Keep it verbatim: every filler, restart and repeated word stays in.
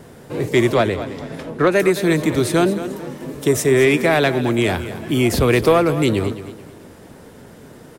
espirituales. Rotary es una institución que se dedica a la comunidad y sobre todo a los niños.